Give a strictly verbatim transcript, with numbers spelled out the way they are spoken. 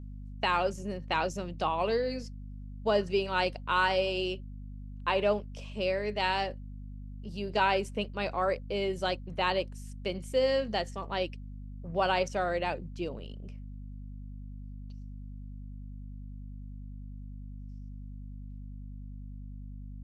thousands and thousands of dollars was being like, I I don't care that you guys think my art is like that expensive. That's not like what I started out doing.